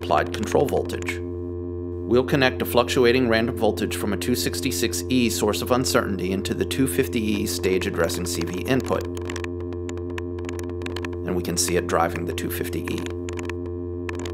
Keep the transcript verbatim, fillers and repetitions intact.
applied control voltage. We'll connect a fluctuating random voltage from a two sixty-six E source of uncertainty into the two fifty E stage addressing C V input, and we can see it driving the two fifty E.